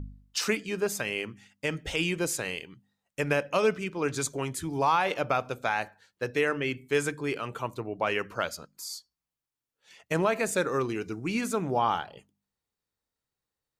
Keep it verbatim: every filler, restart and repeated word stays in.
treat you the same and pay you the same, and that other people are just going to lie about the fact that they are made physically uncomfortable by your presence. And like I said earlier, the reason why